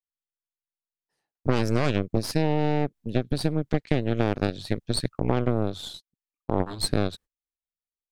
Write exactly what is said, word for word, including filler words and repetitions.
Pues no, yo empecé, yo empecé muy pequeño, la verdad, yo sí empecé como a los once, doce.